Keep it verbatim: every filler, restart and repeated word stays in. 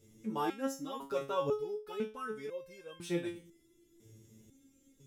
Minus નવ કરતા વધુ કંઈ પણ વિરોધી રમશે નહીં.